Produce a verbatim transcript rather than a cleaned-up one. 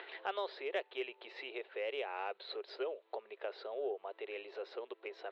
a não ser aquele que se refere à absorção, comunicação ou materialização do pensamento